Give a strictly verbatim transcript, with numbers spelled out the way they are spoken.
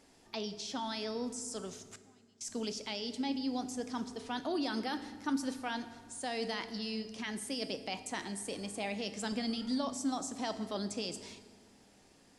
a child, sort of schoolish age, maybe you want to come to the front, or younger, come to the front so that you can see a bit better and sit in this area here, because I'm going to need lots and lots of help and volunteers.